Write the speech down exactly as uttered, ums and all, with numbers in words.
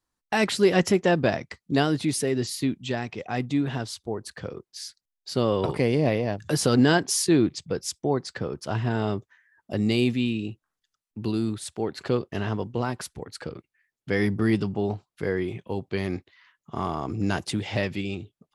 Actually, I take that back. Now that you say the suit jacket, I do have sports coats. So okay, yeah, yeah. So not suits, but sports coats. I have a navy blue sports coat and I have a black sports coat. Very breathable, very open, um, not too heavy.